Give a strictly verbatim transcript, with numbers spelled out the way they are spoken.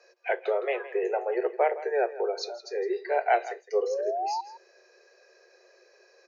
Actualmente, la mayor parte de la población se dedica al sector servicios.